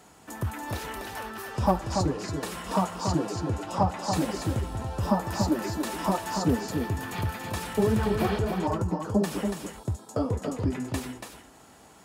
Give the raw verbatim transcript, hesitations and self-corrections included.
Hot snake, hot snake, hot snake, hot snake, hot snake. Or no, or no, Martin Colvin. Oh, okay.